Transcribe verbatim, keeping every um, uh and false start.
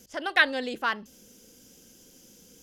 ฉันต้องการเงินรีฟัน